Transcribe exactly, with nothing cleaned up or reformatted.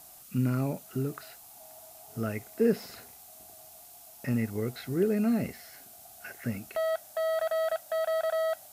now looks like this, and it works really nice, I think.